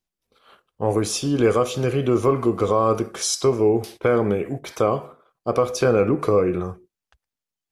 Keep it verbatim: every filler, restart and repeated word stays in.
En Russie, les raffineries de Volgograd, Kstovo, Perm et Oukhta appartiennent à Loukoil.